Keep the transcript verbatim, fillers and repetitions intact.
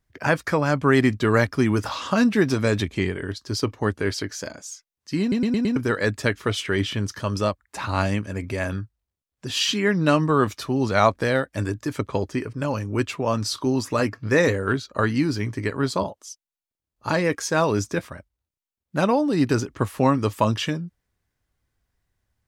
I've collaborated directly with hundreds of educators to support their success. Do you know if their EdTech frustrations comes up time and again? The sheer number of tools out there and the difficulty of knowing which ones schools like theirs are using to get results. I X L is different. Not only does it perform the function